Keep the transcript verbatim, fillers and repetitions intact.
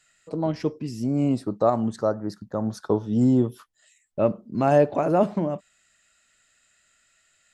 tomar um choppzinho, escutar uma música lá de vez, escutar uma música ao vivo. Ah, Mas é quase uma